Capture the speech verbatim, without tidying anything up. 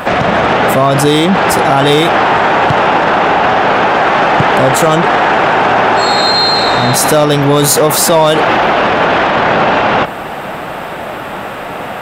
Vardy to Ali. Bertrand. And Sterling was offside.